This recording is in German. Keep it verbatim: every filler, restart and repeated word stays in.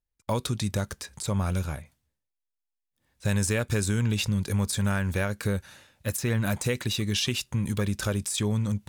Autodidakt zur Malerei. Seine sehr persönlichen und emotionalen Werke erzählen alltägliche Geschichten über die Tradition und